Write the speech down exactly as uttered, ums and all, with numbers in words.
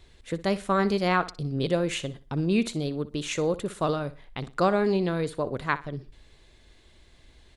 Should they find it out in mid-ocean, a mutiny would be sure to follow, and God only knows what would happen.